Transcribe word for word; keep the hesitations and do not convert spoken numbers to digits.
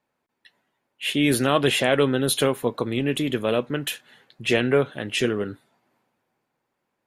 She is now the Shadow Minister for Community Development, Gender and Children.